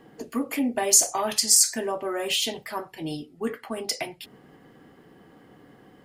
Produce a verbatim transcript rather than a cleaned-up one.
The Brooklyn-based artists collaboration company Woodpoint and